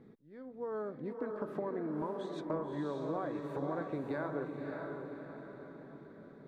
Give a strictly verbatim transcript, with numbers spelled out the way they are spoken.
You were, you've been performing most of your life, from what I can gather,